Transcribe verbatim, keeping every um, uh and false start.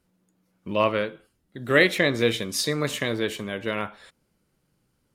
Love it. Great transition. Seamless transition there, Jonah.